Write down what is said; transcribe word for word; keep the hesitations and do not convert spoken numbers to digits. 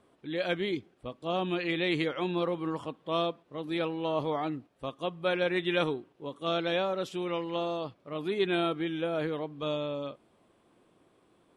لأبيه، فقام إليه عمر بن الخطاب رضي الله عنه فقبل رجله وقال: يا رسول الله، رضينا بالله ربا.